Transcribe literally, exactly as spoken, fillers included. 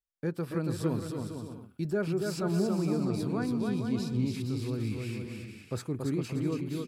Это френдзона. И даже в самом ее названии есть нечто зловещее, поскольку речь идет